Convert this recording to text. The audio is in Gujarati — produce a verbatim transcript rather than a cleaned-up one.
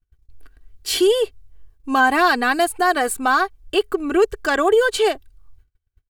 છી! મારા અનાનસના રસમાં એક મૃત કરોળિયો છે.